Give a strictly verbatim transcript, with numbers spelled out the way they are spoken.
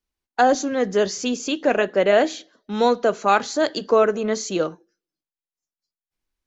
És un exercici que requereix molta força i coordinació.